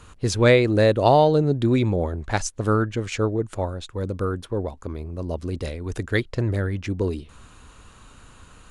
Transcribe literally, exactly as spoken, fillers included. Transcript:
His way led all in the dewy morn past the verge of Sherwood Forest, where the birds were welcoming the lovely day with a great and merry jubilee.